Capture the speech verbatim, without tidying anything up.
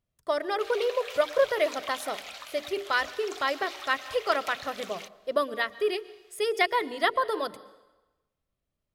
କର୍ଣ୍ଣରକୁ ନେଇ ମୁଁ ପ୍ରକୃତରେ ହତାଶ। ସେଠି ପାର୍କିଂ ପାଇବା କାଠିକର ପାଠ ହେବ ଏବଂ ରାତିରେ ସେଇ ଜାଗା ନିରାପଦ ମଧ୍ୟ।